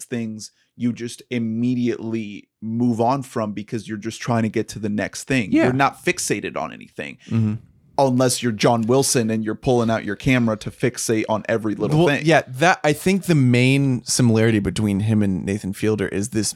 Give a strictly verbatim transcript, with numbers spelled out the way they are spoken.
things you just immediately move on from because you're just trying to get to the next thing. Yeah. You're not fixated on anything. Mm-hmm. Unless you're John Wilson and you're pulling out your camera to fixate on every little well, thing. Yeah, that I think the main similarity between him and Nathan Fielder is this